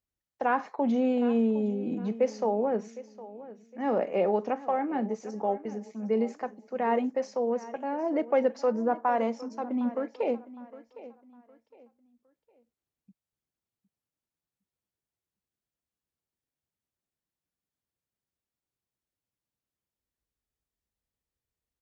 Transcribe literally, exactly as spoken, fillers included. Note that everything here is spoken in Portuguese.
tráfico de, de pessoas. Não, é outra forma desses golpes, assim, deles capturarem pessoas para depois a pessoa desaparece e não sabe nem por quê.